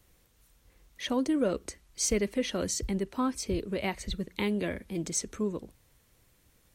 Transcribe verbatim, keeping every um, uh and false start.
Scholder wrote, state officials and the party reacted with anger and disapproval.